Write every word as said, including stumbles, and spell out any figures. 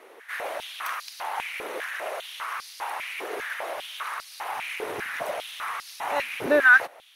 They're not.